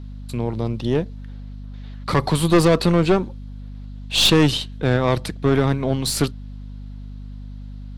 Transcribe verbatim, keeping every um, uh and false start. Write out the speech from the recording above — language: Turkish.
oradan diye. Kakuzu da zaten hocam şey e, artık böyle hani onun sırt